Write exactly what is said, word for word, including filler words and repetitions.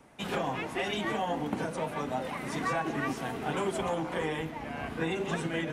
Any car, any car would cut off like that. It's exactly the same. I know it's an old K A. The hinges are made